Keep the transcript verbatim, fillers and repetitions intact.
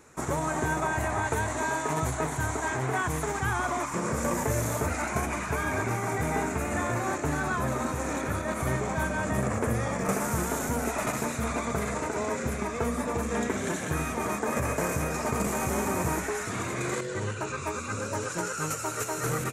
Con la barba larga, otros andan rasurados.